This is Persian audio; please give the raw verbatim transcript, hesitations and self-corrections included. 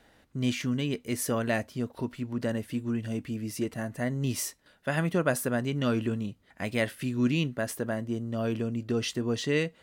نشونه اصالت یا کپی بودن فیگورین های پی وی سی تنتن نیست. و همینطور بسته‌بندی نایلونی، اگر فیگورین بسته‌بندی نایلونی داشته باشه